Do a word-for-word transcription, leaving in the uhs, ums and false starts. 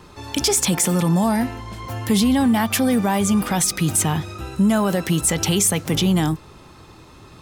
It just takes a little more. Pagino Naturally Rising Crust Pizza. No other pizza tastes like Pagino.